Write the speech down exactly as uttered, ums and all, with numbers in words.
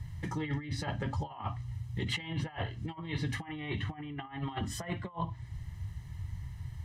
quickly reset the clock. It changed that. Normally it's a twenty-eight, twenty-nine month cycle.